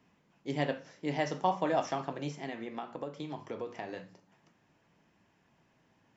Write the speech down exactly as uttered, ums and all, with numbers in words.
It had a it has a portfolio of strong companies and a remarkable team of global talent